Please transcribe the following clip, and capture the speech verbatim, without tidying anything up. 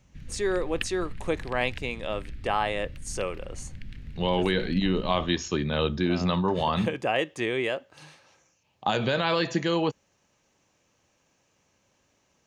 What's your what's your quick ranking of diet sodas? Well, we you obviously know Dew's uh, number one. Diet Dew, yep. I then I like to go with